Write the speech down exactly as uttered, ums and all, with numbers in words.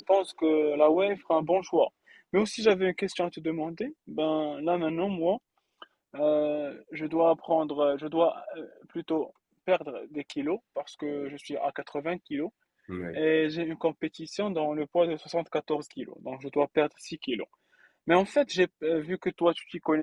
Je pense que la W A V fera un bon choix. Mais aussi, j'avais une question à te demander. Ben, là, maintenant, moi, euh, je dois prendre, je dois euh, plutôt perdre des kilos parce que je suis à quatre-vingts kilos Ouais. et j'ai une compétition dans le poids de soixante-quatorze kilos. Donc, je dois perdre six kilos. Mais en fait, j'ai euh, vu que toi, tu t'y connais